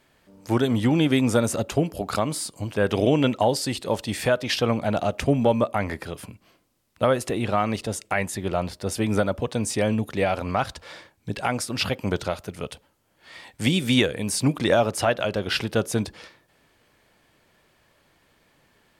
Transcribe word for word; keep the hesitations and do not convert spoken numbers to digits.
wurde im Juni wegen seines Atomprogramms und der drohenden Aussicht auf die Fertigstellung einer Atombombe angegriffen. Dabei ist der Iran nicht das einzige Land, das wegen seiner potenziellen nuklearen Macht mit Angst und Schrecken betrachtet wird. Wie wir ins nukleare Zeitalter geschlittert sind,